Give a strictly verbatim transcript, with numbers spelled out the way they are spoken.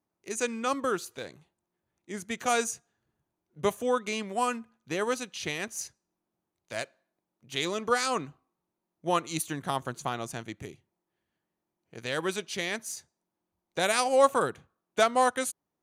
is a numbers thing. Is because before game one, there was a chance that Jaylen Brown won Eastern Conference Finals M V P. There was a chance that Al Horford, that Marcus